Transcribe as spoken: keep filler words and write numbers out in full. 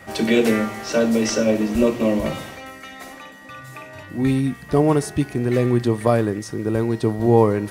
Together, side by side, is not normal. We don't want to speak in the language of violence, in the language of war and